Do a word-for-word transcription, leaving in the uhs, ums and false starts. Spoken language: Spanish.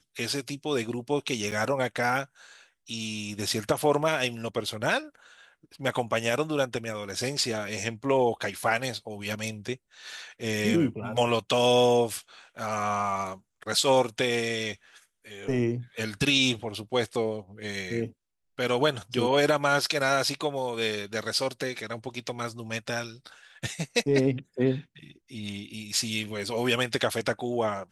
ese tipo de grupos que llegaron acá y de cierta forma, en lo personal, me acompañaron durante mi adolescencia. Ejemplo, Caifanes, obviamente, eh, Sí, claro. Molotov, ah, Resorte, eh, Sí, el Tri, por supuesto. eh, sí, pero bueno, sí, yo era más que nada así como de, de Resorte, que era un poquito más nu metal. sí, sí. Y, y, y sí, pues obviamente Café Tacuba